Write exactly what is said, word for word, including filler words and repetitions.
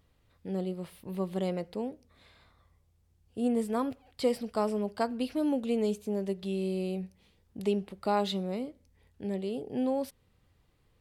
нали, във, във времето. И не знам, честно казано, как бихме могли наистина да ги да им покажеме, нали, но